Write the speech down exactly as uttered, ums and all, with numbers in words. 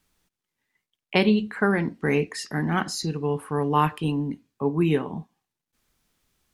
Eddy current brakes are not suitable for locking a wheel.